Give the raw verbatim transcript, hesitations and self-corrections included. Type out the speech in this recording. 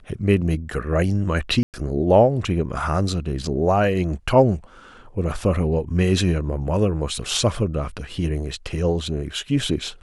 It made me grind my teeth and long to get my hands on his lying tongue, when I thought of what Maisie or my mother must have suffered after hearing his tales and excuses.